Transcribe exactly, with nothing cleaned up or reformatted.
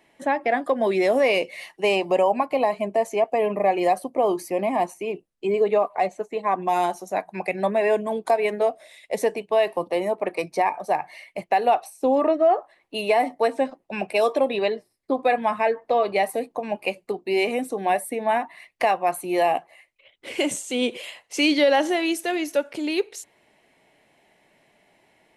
pensaba que eran como videos de, de broma que la gente hacía, pero en realidad su producción es así. Y digo yo, a eso sí jamás, o sea, como que no me veo nunca viendo ese tipo de contenido porque ya, o sea, está lo absurdo y ya después es como que otro nivel súper más alto, ya eso es como que estupidez en su máxima capacidad. Sí, sí, yo las he visto, he visto clips